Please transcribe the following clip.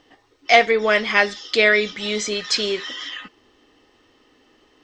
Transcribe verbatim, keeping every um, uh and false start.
Everyone has Gary Busey teeth.